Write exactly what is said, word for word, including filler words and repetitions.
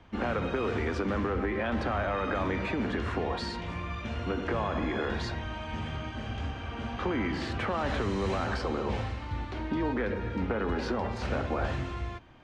Compatibility is a member of the Anti-Aragami Punitive Force, the God Eaters. Please try to relax a little. You'll get better results that way.